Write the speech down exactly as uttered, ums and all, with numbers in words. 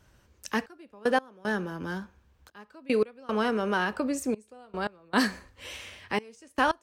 Ako by povedala moja mama? Ako by urobila moja mama? Ako by si myslela moja mama? A ešte stále